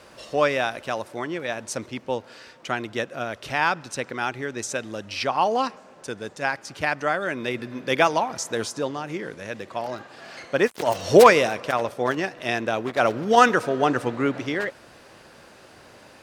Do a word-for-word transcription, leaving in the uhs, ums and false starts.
Jolla, California. We had some people trying to get a cab to take them out here. They said La Jolla to the taxi cab driver, and they didn't. They got lost. They're still not here. They had to call in. But it's La Jolla, California, and uh, we've got a wonderful, wonderful group here.